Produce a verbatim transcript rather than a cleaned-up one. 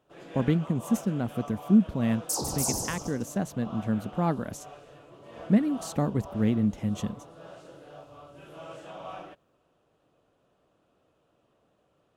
or being consistent enough with their food plan to make an accurate assessment in terms of progress. Many will start with great intentions,